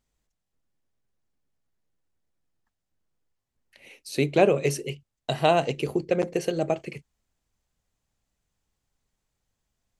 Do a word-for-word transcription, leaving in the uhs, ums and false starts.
Sí, claro, es, es- ajá, es que justamente esa es la parte que